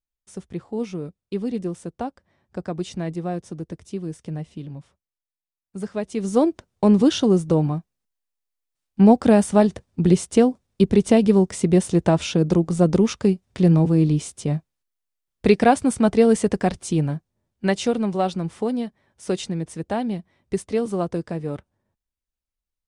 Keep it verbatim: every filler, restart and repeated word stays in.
в прихожую и вырядился так, как обычно одеваются детективы из кинофильмов. Захватив зонт, он вышел из дома. Мокрый асфальт блестел и притягивал к себе слетавшие друг за дружкой кленовые листья. Прекрасно смотрелась эта картина. На черном влажном фоне сочными цветами пестрел золотой ковер.